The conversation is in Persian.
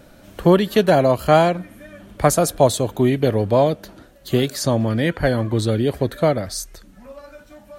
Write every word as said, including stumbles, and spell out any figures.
طوری که در آخر پس از پاسخگویی به ربات که یک سامانه پیامگذاری خودکار است